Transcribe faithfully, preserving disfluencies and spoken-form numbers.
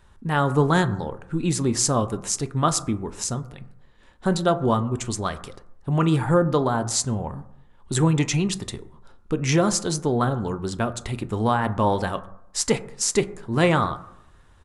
Now the landlord, who easily saw that the stick must be worth something, hunted up one which was like it, and when he heard the lad snore, was going to change the two. But just as the landlord was about to take it, the lad bawled out, "Stick, stick, lay on!"